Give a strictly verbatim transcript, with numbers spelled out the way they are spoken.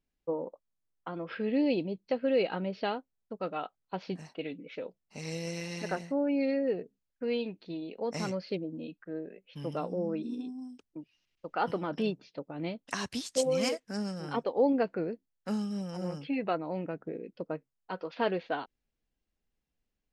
そう、あの、古い、めっちゃ古いアメ車とかが走ってるんですよ。え、だからへそういう雰囲気をえ、え、楽しみに行くうー人が多いん、とか、あとまあうん、うん。ビーチとかね。あ、ビーチそういう、ね。うん、うん、あと音楽、うん、あの、うん。キューバの音楽とか、あとサルサ